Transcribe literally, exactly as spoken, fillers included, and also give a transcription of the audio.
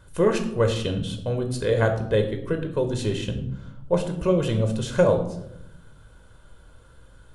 First questions on which they had to take a critical decision was the closing of the Scheldt.